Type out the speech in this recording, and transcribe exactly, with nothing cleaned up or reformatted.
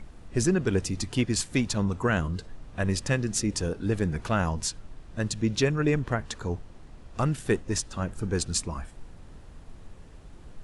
His inability to keep his feet on the ground and his tendency to live in the clouds and to be generally impractical unfit this type for business life.